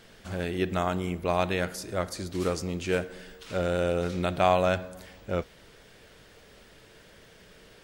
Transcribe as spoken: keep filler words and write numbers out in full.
jednání vlády. Já chci zdůraznit, že nadále